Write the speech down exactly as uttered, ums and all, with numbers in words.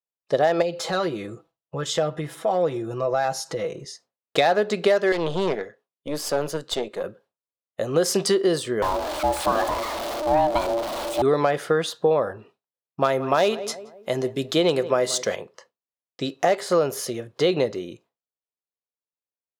that I may tell you what shall befall you in the last days. Gather together and hear, you sons of Jacob, and listen to Israel. You are my firstborn, my might and the beginning of my strength, the excellency of dignity